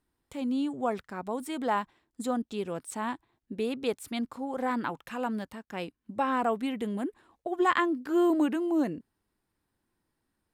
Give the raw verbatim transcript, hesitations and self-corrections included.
थांनाय वर्ल्ड कापआव जेब्ला जन्टी र'ड्सआ बे बेट्समेनखौ रान आउट खालामनो थाखाय बाराव बिरदोंमोन अब्ला आं गोमोदोंमोन!